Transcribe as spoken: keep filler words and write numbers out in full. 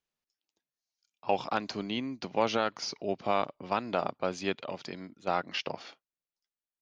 Auch Antonin Dvořáks Oper "Wanda" basiert auf dem Sagenstoff.